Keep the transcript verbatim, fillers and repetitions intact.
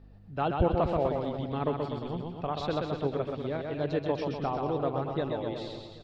Dal portafogli di marocchino trasse la fotografia e la gettò sul tavolo davanti a Lois.